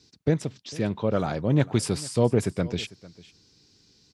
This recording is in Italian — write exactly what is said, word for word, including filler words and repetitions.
penso sia ancora live. Ogni acquisto sopra i settantacinque